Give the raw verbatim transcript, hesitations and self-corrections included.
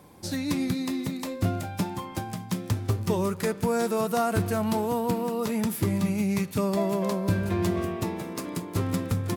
Sí, porque puedo darte amor infinito.